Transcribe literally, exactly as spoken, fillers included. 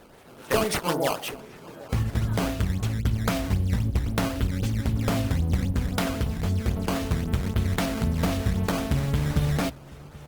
Thanks for watching.